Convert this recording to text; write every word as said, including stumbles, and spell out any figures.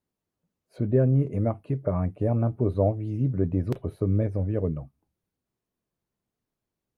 Ce dernier est marqué par un cairn imposant visible des autres sommets environnants.